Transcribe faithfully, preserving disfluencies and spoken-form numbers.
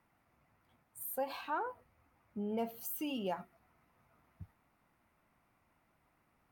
صحة نفسية.